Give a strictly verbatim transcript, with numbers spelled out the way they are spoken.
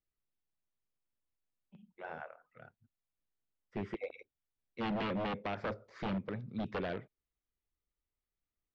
Claro, claro. Sí, sí. Y me, me pasa siempre, literal.